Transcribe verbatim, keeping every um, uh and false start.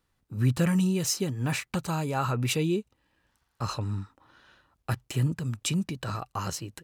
वितरणीयस्य नष्टतायाः विषये अहम् अत्यन्तं चिन्तितः आसीत्।